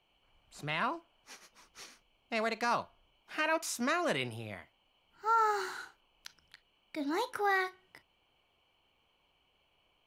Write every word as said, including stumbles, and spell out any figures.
Smell? Hey, where'd it go? I don't smell it in here. Good night, Quack.